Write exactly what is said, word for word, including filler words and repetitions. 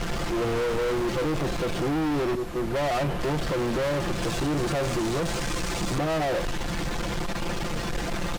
وطريقة التصوير والطباعة توصل ده في التصوير بتاعك بالظبط مع